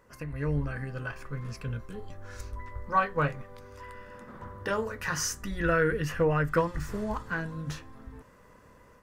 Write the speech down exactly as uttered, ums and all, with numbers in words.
I think we all know who the left wing is going to be. Right wing. Del Castillo is who I've gone for, and